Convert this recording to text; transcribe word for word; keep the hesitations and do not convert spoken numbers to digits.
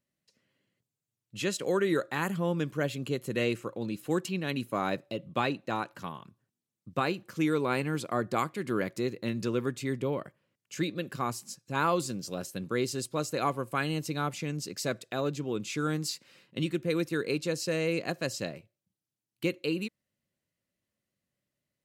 Just order your at-home impression kit today for only fourteen ninety-five dollars at Byte dot com. Byte clear liners are doctor-directed and delivered to your door. Treatment costs thousands less than braces, plus they offer financing options, accept eligible insurance, and you could pay with your H S A, F S A. Get eighty